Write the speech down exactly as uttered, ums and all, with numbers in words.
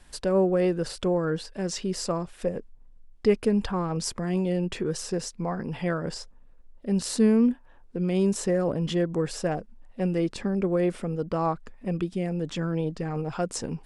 stow away the stores as he saw fit. Dick and Tom sprang in to assist Martin Harris, and soon the mainsail and jib were set, and they turned away from the dock and began the journey down the Hudson.